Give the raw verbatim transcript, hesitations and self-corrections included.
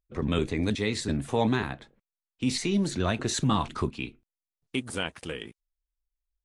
promoting the JSON format. He seems like a smart cookie. Exactly.